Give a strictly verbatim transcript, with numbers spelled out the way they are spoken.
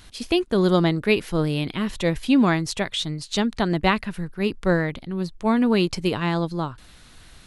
She thanked the little men gratefully, and after a few more instructions, jumped on the back of her great bird and was borne away to the Isle of Loch.